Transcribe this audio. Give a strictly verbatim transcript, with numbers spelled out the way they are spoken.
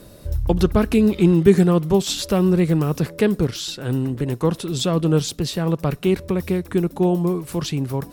Op de parking in Buggenhoutbos staan regelmatig campers en binnenkort zouden er speciale parkeerplekken kunnen komen voorzien voor